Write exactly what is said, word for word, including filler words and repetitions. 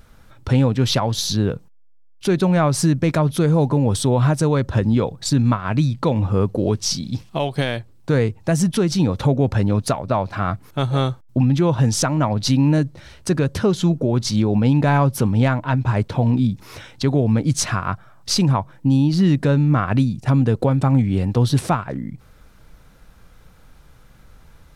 朋友就消失了。最重要的是，被告最后跟我说，他这位朋友是马利共和国籍。OK， 对，但是最近有透过朋友找到他，嗯哼，我们就很伤脑筋。那这个特殊国籍，我们应该要怎么样安排通译？结果我们一查，幸好尼日跟马利他们的官方语言都是法语。